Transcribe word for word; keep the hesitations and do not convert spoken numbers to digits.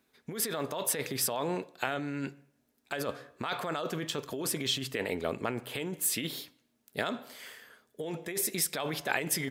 muss ich dann tatsächlich sagen, ähm, also Marko Arnautovic hat große Geschichte in England. Man kennt sich, ja, und das ist, glaube ich, der einzige